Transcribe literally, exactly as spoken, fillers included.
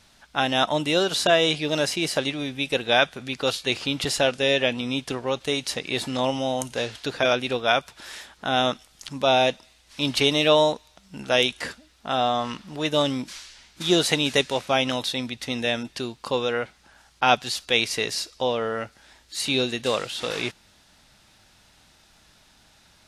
And uh, on the other side, you're gonna see it's a little bit bigger gap because the hinges are there and you need to rotate. It's normal to have a little gap, uh, but in general, like um, we don't use any type of vinyls in between them to cover up spaces or seal the door. So if